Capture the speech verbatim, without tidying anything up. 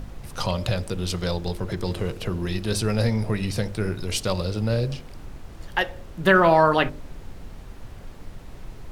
content that is available for people to, to read. Is there anything where you think there there still is an edge? I, there are, like,